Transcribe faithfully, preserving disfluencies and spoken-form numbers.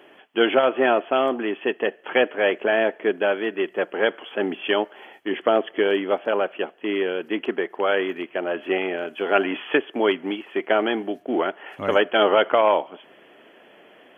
de jaser ensemble et c'était très, très clair que David était prêt pour sa mission et je pense qu'il va faire la fierté euh, des Québécois et des Canadiens euh, durant les six mois et demi. C'est quand même beaucoup, hein? Ouais. Ça va être un record.